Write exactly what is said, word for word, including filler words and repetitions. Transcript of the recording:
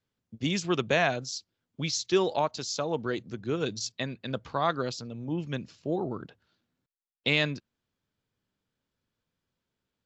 these were the bads. We still ought to celebrate the goods and, and the progress and the movement forward. And